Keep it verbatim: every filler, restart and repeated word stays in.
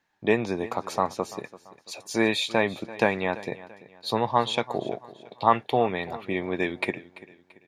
レンズで拡散させ、撮影したい物体に当て、その反射光を半透明なフィルムで受ける。